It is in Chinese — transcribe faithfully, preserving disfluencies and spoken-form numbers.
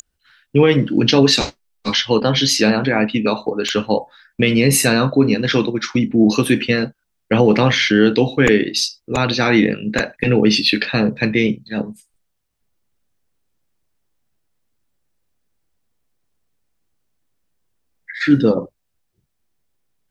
因为你我知道我小小时候，当时《喜羊羊》这个 I P 比较火的时候，每年喜羊羊过年的时候都会出一部贺岁片，然后我当时都会拉着家里人带跟着我一起去看看电影这样子。是的，